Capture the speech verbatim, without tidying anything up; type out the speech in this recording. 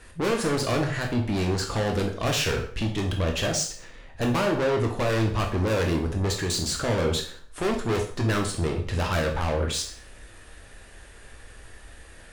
One of those unhappy beings called an usher peeped into my chest, and by way of acquiring popularity with the mistress and scholars, forthwith denounced me to the higher powers.